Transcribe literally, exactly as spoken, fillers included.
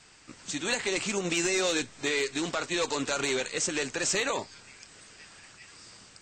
Si tuvieras que elegir un video de, de, de un partido contra River, ¿es el del tres cero?